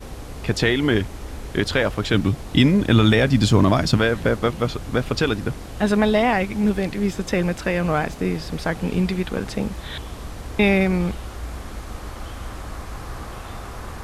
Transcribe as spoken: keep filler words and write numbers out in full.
kan tale med øh, træer for eksempel inden, eller lærer de det så undervejs? Så hvad, hvad, hvad, hvad, hvad fortæller de der? Altså man lærer ikke nødvendigvis at tale med træer undervejs. Det er som sagt en individuel ting. Øhm